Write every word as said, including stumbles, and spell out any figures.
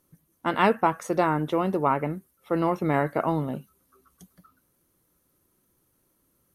An Outback sedan joined the wagon, for North America only.